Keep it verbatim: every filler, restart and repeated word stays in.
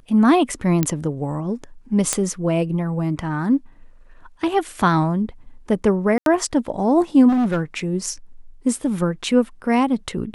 In my experience of the world, Missus Wagner went on, I have found that the rarest of all human virtues is the virtue of gratitude.